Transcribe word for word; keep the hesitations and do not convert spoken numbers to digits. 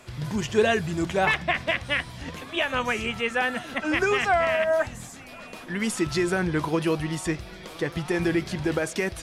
Bouge de là, le binoclard. Bien envoyé, Jason. Loser. Lui, c'est Jason, le gros dur du lycée. Capitaine de l'équipe de basket,